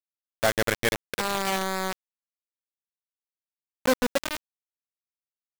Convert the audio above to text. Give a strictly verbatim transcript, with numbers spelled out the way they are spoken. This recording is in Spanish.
¿A qué prefieres?